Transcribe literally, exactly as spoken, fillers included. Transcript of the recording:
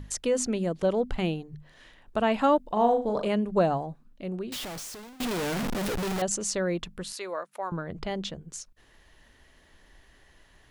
This gives me a little pain, but I hope all will end well, and we shall soon hear if it be necessary to pursue our former intentions.